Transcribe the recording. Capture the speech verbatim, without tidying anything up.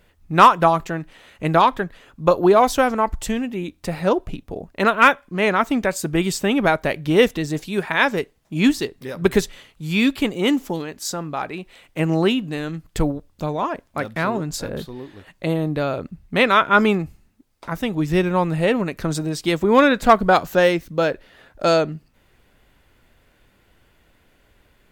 not doctrine and doctrine, but we also have an opportunity to help people. And I, man, I think that's the biggest thing about that gift is if you have it, use it. Yep. Because you can influence somebody and lead them to the light, like Absolutely. Alan said. Absolutely. And, uh, man, I, I mean, I think we've hit it on the head when it comes to this gift. We wanted to talk about faith, but um,